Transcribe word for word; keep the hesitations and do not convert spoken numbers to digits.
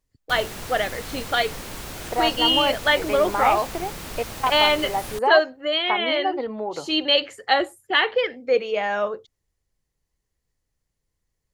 like whatever. She's like Twiggy, like little girl. And so then she makes a second video.